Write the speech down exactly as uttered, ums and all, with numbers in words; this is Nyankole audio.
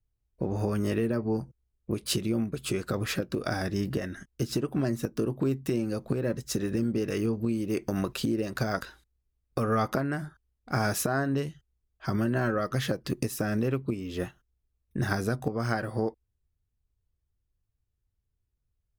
obuhonyererabo bukiri omu bicweka bushatu ahari igana, ekirikumanyisa torikwetega kwerarikirira embeera y'obwire omu kiire nk'aka. Orwakana aha Sande hamwe n'aha Rwakashatu esande erikwija nihaza kuba hariho